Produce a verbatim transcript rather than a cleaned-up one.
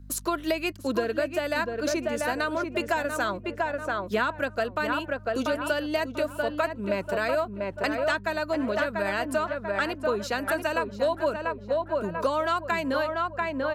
कुस्कूट लेगीत उदरगत जाल्या कशी दिसना म्हूण पिकार साव पिकार साव ह्या प्रकल्पांनी तुज्यो चल्ल्यात त्यो फकत मेथरायो आनी ताका लागून म्हज्या वेळाचो आनी पयशांचो जाला गोबोर. तूं गवंडो काय न्हय काय न्हय